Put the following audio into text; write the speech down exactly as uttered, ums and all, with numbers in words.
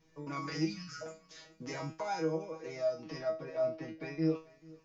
una medida de amparo eh, ante, la, ante el pedido